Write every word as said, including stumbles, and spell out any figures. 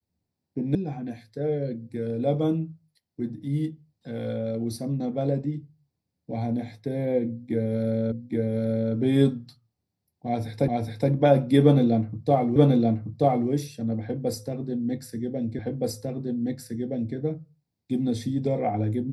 بالنسبة هنحتاج لبن ودقيق آه، وسمنة بلدي، وهنحتاج آه، آه، بيض، وهتحتاج هتحتاج بقى الجبن اللي هنحطها على الجبن اللي هنحطها على الوش. انا بحب استخدم ميكس جبن كده بحب استخدم ميكس جبن كده، جبنة شيدر على جبنة